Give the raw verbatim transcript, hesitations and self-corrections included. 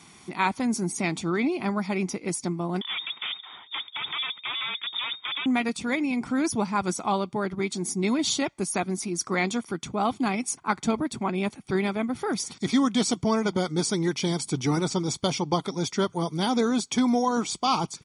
in Athens and Santorini, and we're heading to Istanbul. And Mediterranean cruise will have us all aboard Regent's newest ship, the Seven Seas Grandeur, for twelve nights, October twentieth through November first. If you were disappointed about missing your chance to join us on the special bucket list trip, well, now there is two more spots.